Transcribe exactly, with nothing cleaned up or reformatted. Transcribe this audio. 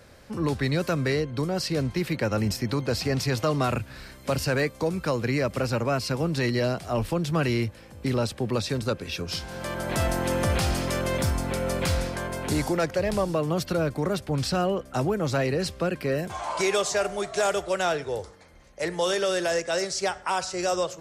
L'opinió també d'una científica de l'Institut de Ciències del Mar per saber com caldria preservar, segons ella, el fons marí i les poblacions de peixos. I connectarem amb el nostre corresponsal a Buenos Aires perquè... Quiero ser muy claro con algo. El modelo de la decadencia ha llegado a su